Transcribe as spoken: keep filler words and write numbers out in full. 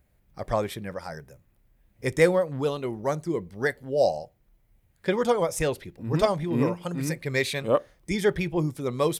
I probably should have never hired them. If they weren't willing to run through a brick wall, because we're talking about salespeople. Mm-hmm. We're talking about people mm-hmm. who are one hundred percent mm-hmm. commission. Yep. These are people who, for the most